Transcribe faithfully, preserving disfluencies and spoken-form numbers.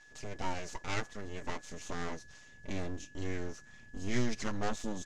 two days after you've exercised and you've used your muscles